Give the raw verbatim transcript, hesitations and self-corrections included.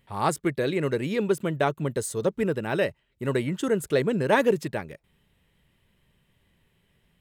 Hospital என்னோட ரீஎம்பெர்ஸ்மென்ட் டாக்குமெண்ட்ட சொதப்பினதுனால என்னோட insurance கிளைமை நிராகரிச்சுட்டாங்க.